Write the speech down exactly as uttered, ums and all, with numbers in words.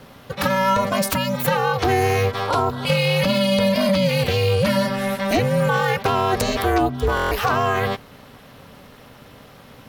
all my strength away. Oh, in my body broke my heart.